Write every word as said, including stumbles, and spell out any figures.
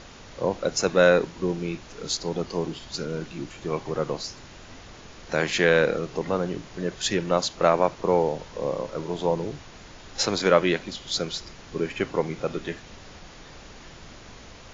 Ed sebe budu mít z tohoto růstu energií určitě velkou radost. Takže tohle není úplně příjemná zpráva pro eurozónu. Jsem zvědavý, jakým způsobem se to bude ještě promítat do těch